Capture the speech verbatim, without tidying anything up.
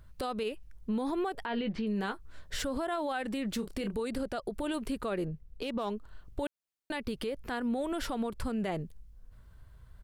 তবে মোহাম্মদ আলী জিন্নাহ সোহরাওয়ার্দীর যুক্তির বৈধতা উপলব্ধি করেন এবং পরিকল্পনাটিকে তাঁর মৌন সমর্থন দেন।